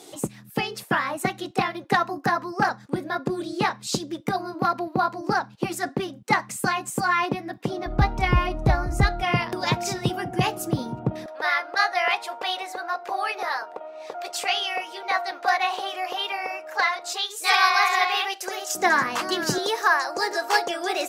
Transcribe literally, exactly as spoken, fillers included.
French fries, I get down and gobble, gobble up. With my booty up, she be going wobble, wobble up. Here's a big duck, slide, slide in the peanut butter. Don't sucker, who actually regrets me. My mother, I troll betas with my Pornhub. Betrayer, you nothing but a hater, hater. Cloud chaser, now I lost my favorite Twitch star. Damn, she hot, what the fuck, what is